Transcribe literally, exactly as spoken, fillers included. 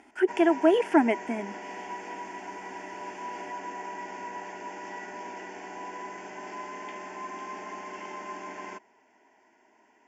could get away from it then.